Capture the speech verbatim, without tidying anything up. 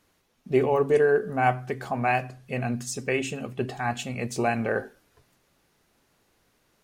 The orbiter mapped the comet in anticipation of detaching its lander.